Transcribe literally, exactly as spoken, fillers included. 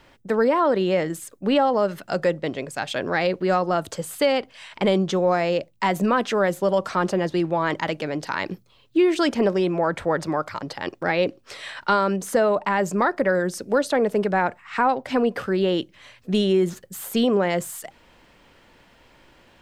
The reality is we all love a good binging session, right? We all love to sit and enjoy as much or as little content as we want at a given time. Usually tend to lean more towards more content, right? Um, so as marketers, we're starting to think about how can we create these seamless